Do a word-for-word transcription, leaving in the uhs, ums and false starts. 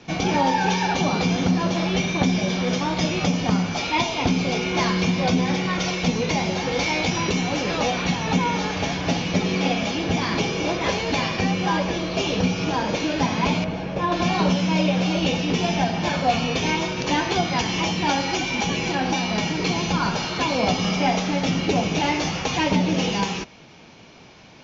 有签到我们高德利或者是高德利的手来感受一下我们哈根湖的球杆双条舞。点一下，左打下，跳进去，跳出来。小朋友们呢也可以直接的跳过湖杆，然后呢按照自己票上的抽签号到我们的车顶点圈。大家注意了。